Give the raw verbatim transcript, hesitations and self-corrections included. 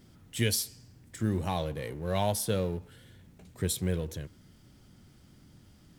just Drew Holiday. We're also Chris Middleton.